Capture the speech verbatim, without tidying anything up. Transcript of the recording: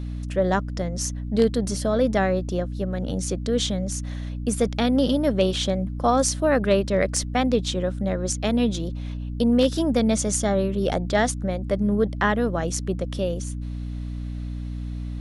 reluctance due to the solidarity of human institutions is that any innovation calls for a greater expenditure of nervous energy in making the necessary readjustment than would otherwise be the case.